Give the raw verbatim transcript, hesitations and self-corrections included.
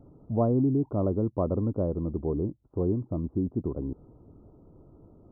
വയലിലെ കളകൾ പടർന്നു കയറുന്നതുപോലെ സ്വയം സംശയിച്ചു തുടങ്ങി.